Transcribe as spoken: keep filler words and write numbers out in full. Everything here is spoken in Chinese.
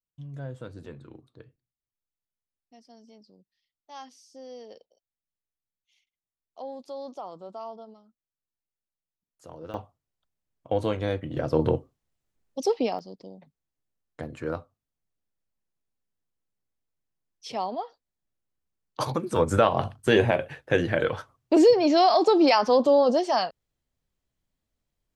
应该算是建筑物，对。应该算是建筑物。那是欧洲找得到的吗？找得到。欧洲应该比亚洲多，欧洲比亚洲多。感觉到。桥吗？哦，你怎么知道啊？这也太太厉害了吧！不是，你说欧洲比亚洲多，我在想